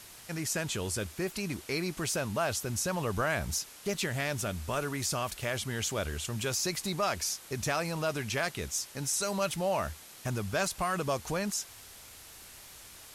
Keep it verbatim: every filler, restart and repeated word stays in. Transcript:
and essentials at fifty to eighty percent less than similar brands. Get your hands on buttery soft cashmere sweaters from just sixty bucks, Italian leather jackets, and so much more. And the best part about Quince?